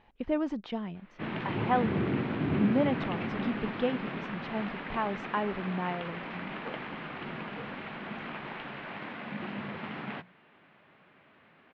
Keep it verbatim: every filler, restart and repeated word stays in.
If there was a giant, a hellhound, a minotaur to keep the gate of this enchanted palace, I would annihilate him.